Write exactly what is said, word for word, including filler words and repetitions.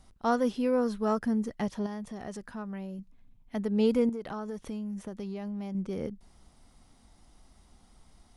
All the heroes welcomed Atalanta as a comrade, and the maiden did all the things that the young men did.